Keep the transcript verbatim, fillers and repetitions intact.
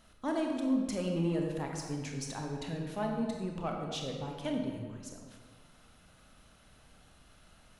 Unable to obtain any other facts of interest, I returned finally to the apartment shared by Kennedy and myself.